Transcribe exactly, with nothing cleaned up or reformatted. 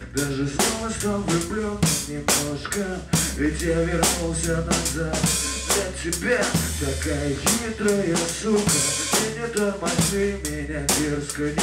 Даже снова стал влюблен немножко, ведь я вернулся назад для тебя. Такая хитрая сука, ты не тормози меня дерзко.